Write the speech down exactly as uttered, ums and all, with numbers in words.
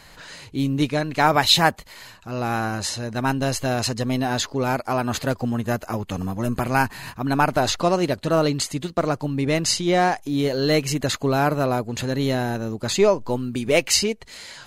indiquen que ha baixat les demandes d'assetjament escolar a la nostra comunitat autònoma. Volem parlar amb la Marta Escoda, directora de l'Institut per la Convivència i l'Èxit Escolar de la Conselleria d'Educació, Convivèxit,